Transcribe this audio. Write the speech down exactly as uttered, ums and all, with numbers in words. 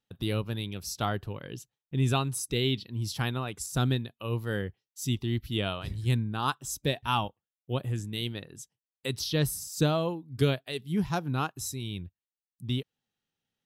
at the opening of Star Tours, and he's on stage and he's trying to like summon over C three P O, and he cannot spit out what his name is. It's just so good. If you have not seen the